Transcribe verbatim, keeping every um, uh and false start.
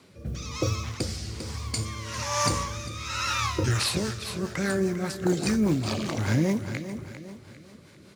Your search for Perry must resume, Frank.